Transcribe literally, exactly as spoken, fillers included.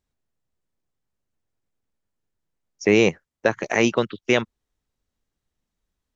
Sí, estás ahí con tus tiempos.